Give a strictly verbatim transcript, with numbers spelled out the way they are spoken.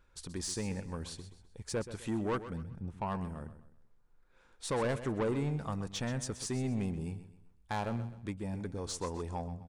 to be seen at Mercy, except a few workmen in the farmyard. So after waiting on the chance of seeing Mimi, Adam began to go slowly home.